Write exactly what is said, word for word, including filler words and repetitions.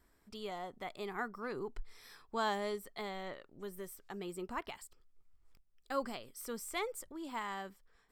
idea that in our group was uh was this amazing podcast. Okay, so since we have